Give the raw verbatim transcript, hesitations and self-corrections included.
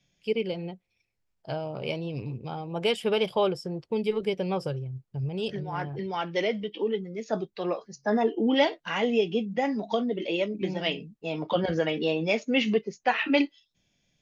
تفكيري، لان آه يعني ما ما جاش في بالي خالص ان تكون دي وجهة النظر، يعني فاهماني المعد... ان. المعدلات بتقول ان نسب الطلاق في السنه الاولى عاليه جدا مقارنه بالايام مم. بزمان، يعني مقارنه بزمان، يعني الناس مش بتستحمل